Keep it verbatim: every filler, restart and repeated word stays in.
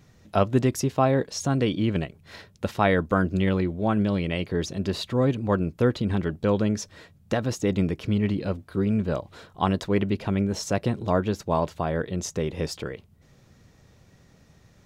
of the Dixie Fire Sunday evening. The fire burned nearly one million acres and destroyed more than thirteen hundred buildings, devastating the community of Greenville on its way to becoming the second largest wildfire in state history.